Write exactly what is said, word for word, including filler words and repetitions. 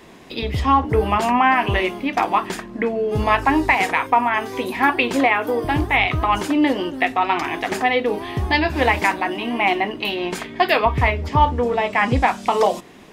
อีฟชอบดูมากๆเลยที่แบบว่าดูมาตั้งแต่แบบประมาณ สี่ห้า ปีที่แล้วดูตั้งแต่ตอนที่หนึ่งแต่ตอนหลังๆจะไม่ค่อยได้ดูนั่นก็คือรายการ Running Man นั่นเองถ้าเกิดว่าใครชอบดูรายการที่แบบตลก